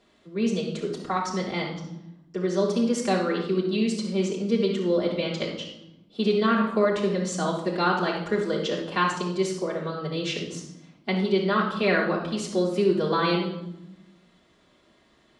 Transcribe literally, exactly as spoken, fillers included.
reasoning to its proximate end. The resulting discovery he would use to his individual advantage. He did not accord to himself the godlike privilege of casting discord among the nations, and he did not care what peaceful zoo the lion